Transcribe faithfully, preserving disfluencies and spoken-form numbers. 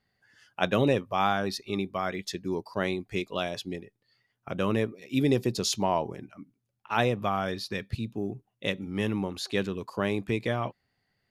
I don't advise anybody to do a crane pick last minute. I don't have, even if it's a small one, I advise that people at minimum schedule a crane pick out